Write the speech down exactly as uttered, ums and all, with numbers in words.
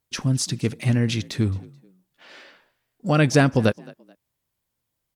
which ones to give energy to. One example that